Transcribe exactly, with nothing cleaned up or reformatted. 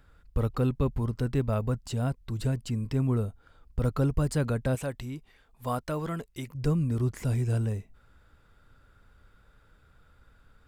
प्रकल्प पूर्ततेबाबतच्या तुझ्या चिंतेमुळं प्रकल्पाच्या गटासाठी वातावरण एकदम निरुत्साही झालंय.